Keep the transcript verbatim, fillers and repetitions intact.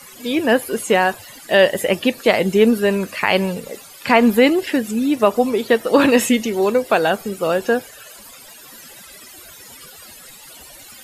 Venus ist ja, äh, es ergibt ja in dem Sinn keinen keinen Sinn für sie, warum ich jetzt ohne sie die Wohnung verlassen sollte.